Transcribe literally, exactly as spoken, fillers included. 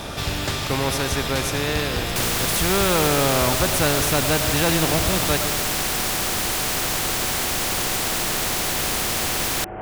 Comment ça s'est passé? Si tu veux, euh, en fait, ça, ça date déjà d'une rencontre avec